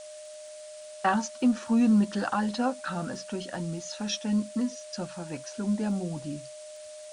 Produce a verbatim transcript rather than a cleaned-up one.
Erst im frühen Mittelalter kam es durch ein Missverständnis zur Verwechslung der Modi.